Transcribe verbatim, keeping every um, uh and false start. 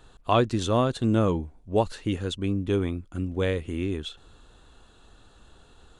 I desire to know what he has been doing and where he is.